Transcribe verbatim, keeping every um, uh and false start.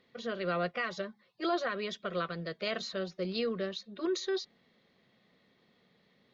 Llavors arribava a casa i les àvies parlaven de terces, de lliures, d'unces...